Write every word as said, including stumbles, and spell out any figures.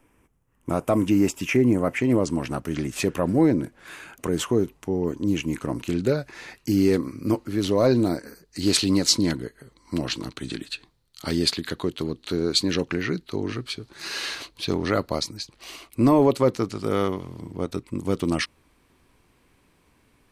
А там, где есть течение, вообще невозможно определить. Все промоины происходят по нижней кромке льда, и ну, визуально, если нет снега, можно определить. А если какой-то вот снежок лежит, то уже все, все уже опасность. Но вот в, этот, в, этот, в эту нашу